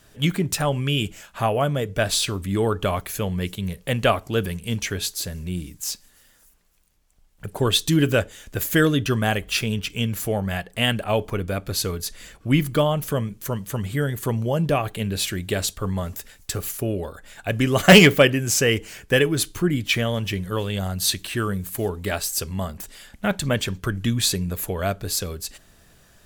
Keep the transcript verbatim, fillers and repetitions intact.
You can tell me how I might best serve your doc filmmaking and doc living interests and needs. Of course, due to the, the fairly dramatic change in format and output of episodes, we've gone from, from, from hearing from one doc industry guest per month to four. I'd be lying if I didn't say that it was pretty challenging early on securing four guests a month, not to mention producing the four episodes.